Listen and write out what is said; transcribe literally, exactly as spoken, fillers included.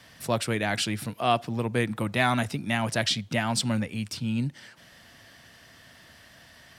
fluctuate actually from up a little bit and go down. I think now it's actually down somewhere in the eighteen.